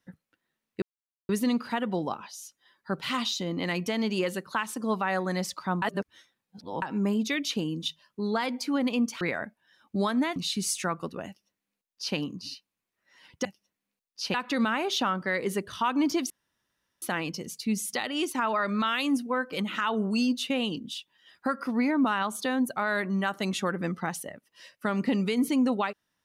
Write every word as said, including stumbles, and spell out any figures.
It was an incredible loss. Her passion and identity as a classical violinist crumbled. That major change led to an interior, one that she struggled with. Change. Doctor Maya Shankar is a cognitive scientist who studies how our minds work and how we change. Her career milestones are nothing short of impressive, from convincing the White